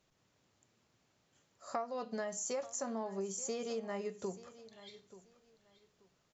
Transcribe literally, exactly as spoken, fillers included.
холодное сердце новые серии на ютуб